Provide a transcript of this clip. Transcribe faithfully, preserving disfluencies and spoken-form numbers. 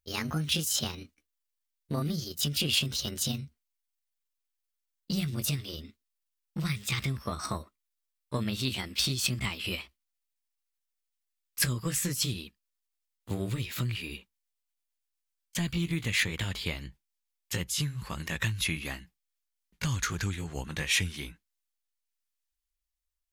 阳光之前，我们已经置身田间。夜幕降临，万家灯火后，我们依然披星戴月。走过四季，不畏风雨。在碧绿的水稻田，在金黄的柑橘园，到处都有我们的身影。